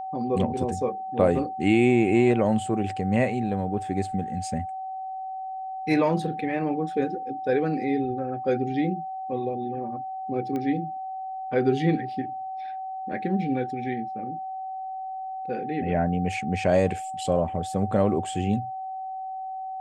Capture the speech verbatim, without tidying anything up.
الحمد لله ربنا نقطتين. ص- طيب ربنا. ايه ايه العنصر الكيميائي اللي موجود في جسم الانسان؟ ايه العنصر الكيميائي الموجود في تقريبا ايه الهيدروجين ولا النيتروجين؟ هيدروجين اكيد. اكيد مش النيتروجين، فاهم؟ تقريبا. يعني مش مش عارف بصراحة، بس ممكن اقول اكسجين.